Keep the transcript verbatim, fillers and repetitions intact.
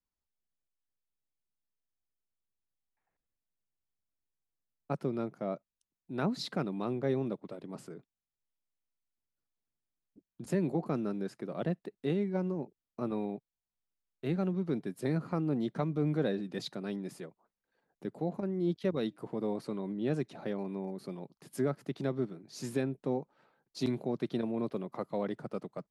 あとなんか、ナウシカの漫画読んだことあります？全ごかんなんですけど、あれって映画の、あの、映画の部分って前半のにかんぶんぐらいでしかないんですよ。で、後半に行けば行くほど、その宮崎駿のその哲学的な部分、自然と人工的なものとの関わり方とかっ